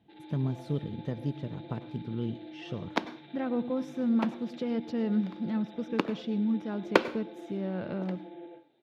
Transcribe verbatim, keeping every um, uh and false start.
Asta măsură interzicerea partidului Șor. Dragocos m-a spus ceea ce am spus, cred că și mulți alți experți